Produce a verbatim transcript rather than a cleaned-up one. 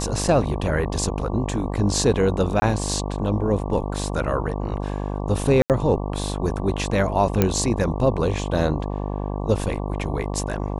It's a salutary discipline to consider the vast number of books that are written, the fair hopes with which their authors see them published, and the fate which awaits them.